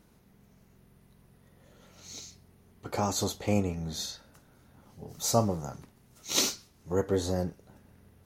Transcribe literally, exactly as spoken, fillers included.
Picasso's paintings, well, some of them, represent